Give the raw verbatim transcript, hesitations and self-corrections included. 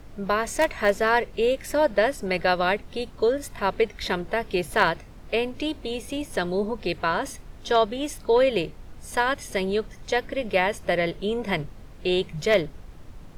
बासठ हजार एक सौ दस मेगावाट की कुल स्थापित क्षमता के साथ एन टी पी सी समूह के पास चौबीस कोयले, सात संयुक्त चक्र गैस तरल ईंधन, एक जल